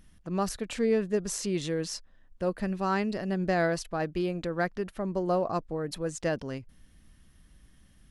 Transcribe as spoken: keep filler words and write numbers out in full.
The musketry of the besiegers, though confined and embarrassed by being directed from below upwards, was deadly.